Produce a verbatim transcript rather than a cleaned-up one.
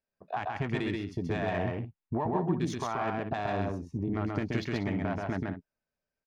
activities today, what would you describe as the most interesting investment